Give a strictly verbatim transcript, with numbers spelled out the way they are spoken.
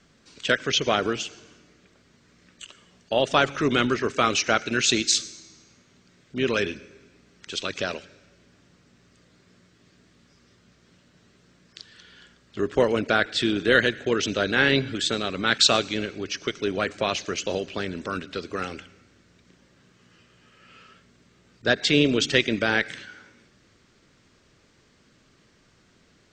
Check for survivors. All five crew members were found strapped in their seats, mutilated, just like cattle. The report went back to their headquarters in Da Nang, who sent out a MACSOG unit, which quickly white phosphorused the whole plane and burned it to the ground. That team was taken back